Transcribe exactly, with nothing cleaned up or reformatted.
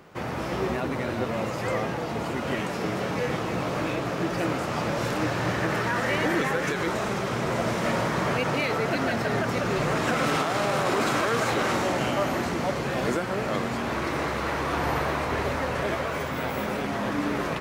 Now they're going to look at us this weekend. It is. They did mention the tippy. Oh, which version? Is that her? Oh,